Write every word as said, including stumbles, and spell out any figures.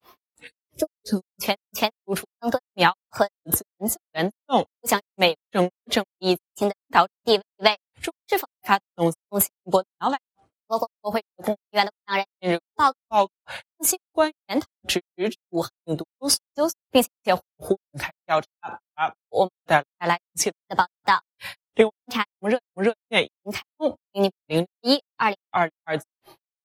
中途全前突出相对苗和资源资源动不想美政政议新的导致地位中是否发动中新波苗外包括国会公务员的党人进入报告新官研讨指武汉病毒所纠并且呼开调查。我们带来详细的报道。另外，查热热线已经开通零零零一二零二零二